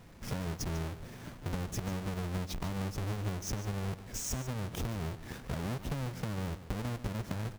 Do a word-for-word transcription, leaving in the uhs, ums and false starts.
seventeen, but together they reach almost one hundred seventy-seven K. Like, you came from thirty, thirty-five